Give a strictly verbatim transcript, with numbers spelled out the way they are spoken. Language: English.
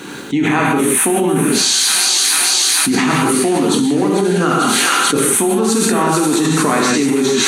You have the fullness. You have the fullness. More than enough. The fullness of God that was in Christ. It was